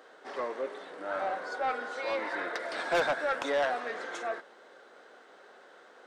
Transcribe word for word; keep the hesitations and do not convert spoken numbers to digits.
Robert? No. Uh, Swansea. Swansea. Yeah.